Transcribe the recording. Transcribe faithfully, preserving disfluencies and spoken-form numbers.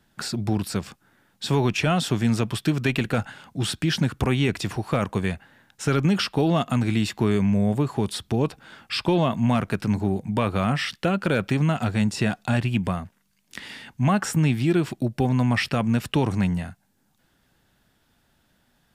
Бурцев. Свого часу він запустив декілька успішних проєктів у Харкові. Серед них школа англійської мови «Хотспот», школа маркетингу «Багаж» та креативна агенція «Аріба». Макс не вірив у повномасштабне вторгнення.